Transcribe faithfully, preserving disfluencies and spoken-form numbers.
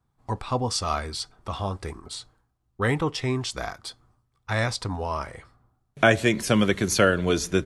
or publicize the hauntings. Randall changed that. I asked him why. I think some of the concern was that